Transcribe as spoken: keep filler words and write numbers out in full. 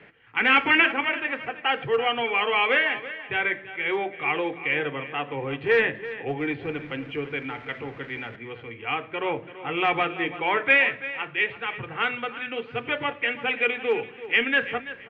અને આપણને ખબર છે કે સત્તા છોડવાનો વારો આવે ત્યારે કેવો કાળો કેર વર્તાતો હોય છે. ઓગણીસો ને પંચોતેર ના કટોકટીના દિવસો યાદ કરો. અલ્હાબાદની કોર્ટે આ દેશના પ્રધાનમંત્રીનું સભ્યપદ કેન્સલ કર્યું હતું. એમને